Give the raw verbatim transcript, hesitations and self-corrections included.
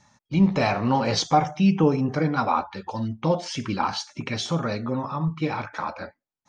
L'interno è spartito in tre navate con tozzi pilastri che sorreggono ampie arcate.